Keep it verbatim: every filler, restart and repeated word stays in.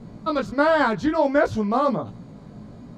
Mama's mad. You don't mess with Mama.